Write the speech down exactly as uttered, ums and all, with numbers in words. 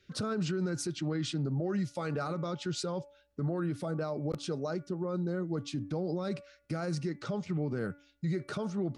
Times you're in that situation, the more you find out about yourself, the more you find out what you like to run there, what you don't like. Guys, get comfortable there. You get comfortable